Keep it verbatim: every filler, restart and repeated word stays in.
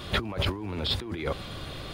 too much room in the studio.